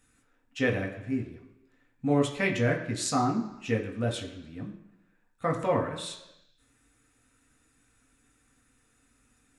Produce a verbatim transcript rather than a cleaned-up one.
Jeddak of helium. Mors Kajak, his son, Jed of lesser helium. Carthoris,